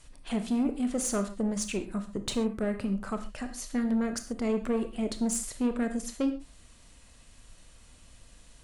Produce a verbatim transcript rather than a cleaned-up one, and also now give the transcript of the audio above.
Have you ever solved the mystery of the two broken coffee cups found amongst the debris at Missus Fairbrother's feet?